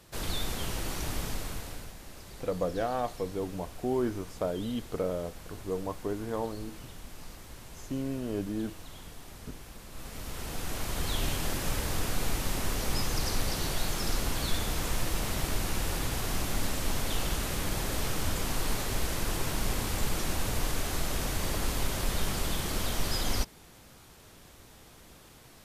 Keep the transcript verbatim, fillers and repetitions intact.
trabalhar, fazer alguma coisa, sair pra, pra fazer alguma coisa, realmente, sim, ele